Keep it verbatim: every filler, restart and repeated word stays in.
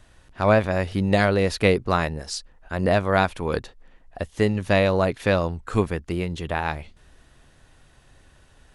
However, he narrowly escaped blindness, and ever afterward, a thin veil-like film covered the injured eye.